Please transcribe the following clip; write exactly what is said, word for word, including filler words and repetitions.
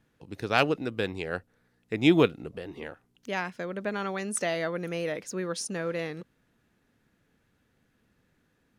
because I wouldn't have been here and you wouldn't have been here. Yeah, if it would have been on a Wednesday, I wouldn't have made it because we were snowed in.